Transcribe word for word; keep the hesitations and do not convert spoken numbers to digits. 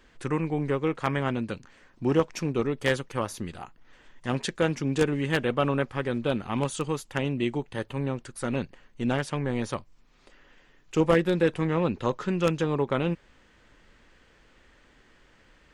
드론 공격을 감행하는 등 무력 충돌을 계속해왔습니다. 양측 간 중재를 위해 레바논에 파견된 아모스 호스타인 미국 대통령 특사는 이날 성명에서 조 바이든 대통령은 더 큰 전쟁으로 가는